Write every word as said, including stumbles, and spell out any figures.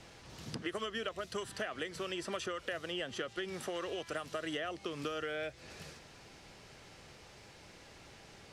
Vi kommer att bjuda på en tuff tävling, så ni som har kört även i Enköping får återhämta rejält under